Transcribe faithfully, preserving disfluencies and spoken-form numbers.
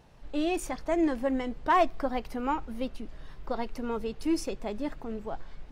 Et certaines ne veulent même pas être correctement vêtues. Correctement vêtues, c'est-à-dire qu'on ne voit